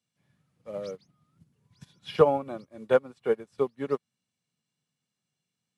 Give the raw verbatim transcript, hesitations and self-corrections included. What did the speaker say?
uh, shown and, and demonstrated so beautifully.